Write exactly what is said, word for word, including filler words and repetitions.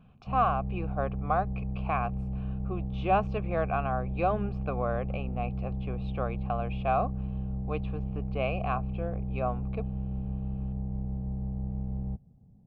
top, you heard Mark Katz, who just appeared on our Yom's the Word, a Night of Jewish Storyteller show, which was the day after Yom Kippur.